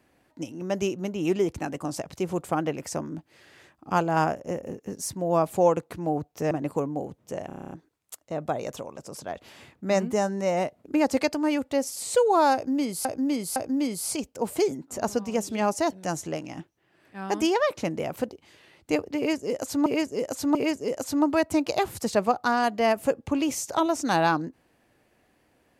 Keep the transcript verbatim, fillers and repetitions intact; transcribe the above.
Men det, men det är ju liknande koncept. Det är fortfarande liksom alla eh, små folk mot eh, människor mot eh, bergatrollet och sådär. Men, mm. den, eh, men jag tycker att de har gjort det så mys, mys, mysigt och fint. Alltså ja, det som jag har sett än så länge. Ja. Ja, det är verkligen det. För det, det, det är, alltså man, alltså man, alltså man börjar tänka efter så här, vad är det för på list alla såna här